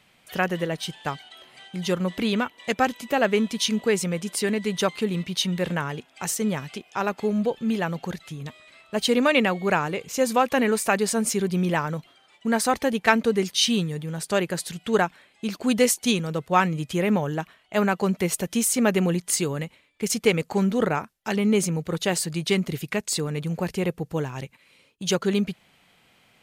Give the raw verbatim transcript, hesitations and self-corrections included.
strade della città. Il giorno prima è partita la venticinquesima edizione dei Giochi Olimpici Invernali, assegnati alla Combo Milano Cortina. La cerimonia inaugurale si è svolta nello stadio San Siro di Milano, una sorta di canto del cigno di una storica struttura il cui destino, dopo anni di tira e molla, è una contestatissima demolizione che si teme condurrà all'ennesimo processo di gentrificazione di un quartiere popolare. I Giochi Olimpici